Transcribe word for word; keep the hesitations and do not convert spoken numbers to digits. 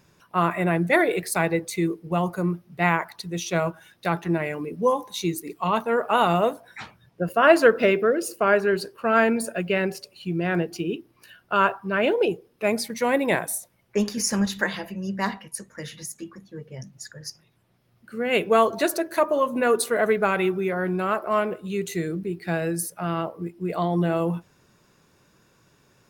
Uh, and I'm very excited to welcome back to the show Doctor Naomi Wolf. She's the author of the Pfizer Papers, Pfizer's Crimes Against Humanity. Uh, Naomi, thanks for joining us. Thank you so much for having me back. It's a pleasure to speak with you again, Miz Grossman. Great. Well, just a couple of notes for everybody. We are not on YouTube because uh, we, we all know